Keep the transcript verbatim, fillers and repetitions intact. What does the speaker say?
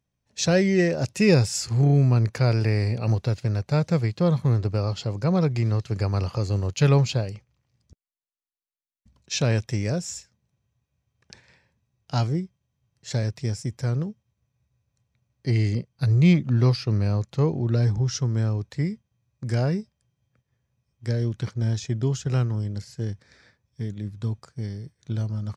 שי עטיאס הוא מנכ"ל עמותת ונתת, ואיתו אנחנו נדבר עכשיו גם על הגינות וגם על החזונות. שלום שי. שי עטיאס. אבי, שי עטיאס איתנו. אני לא שומע אותו, אולי הוא שומע אותי. גיא? גיא הוא טכנאי השידור שלנו, ינסה לבדוק למה אנחנו